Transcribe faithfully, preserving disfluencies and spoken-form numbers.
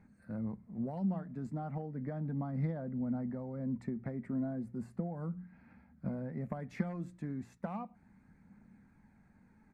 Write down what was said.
Uh, Walmart does not hold a gun to my head when I go in to patronize the store. Uh, if I chose to stop